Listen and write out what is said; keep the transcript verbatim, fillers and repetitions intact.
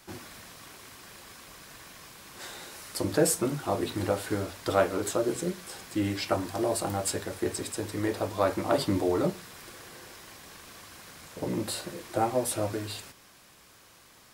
Zum Testen habe ich mir dafür drei Hölzer gesägt. Die stammen alle aus einer ca. vierzig Zentimeter breiten Eichenbohle. Und daraus habe ich